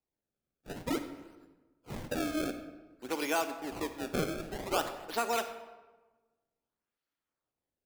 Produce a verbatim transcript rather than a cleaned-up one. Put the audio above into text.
Muito obrigado por ter... Mas agora...